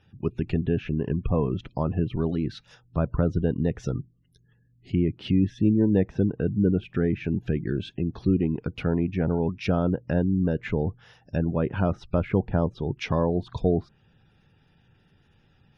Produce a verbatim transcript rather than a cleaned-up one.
with the condition imposed on his release by President Nixon. He accused senior Nixon administration figures, including Attorney General John N. Mitchell and White House Special Counsel Charles Colson,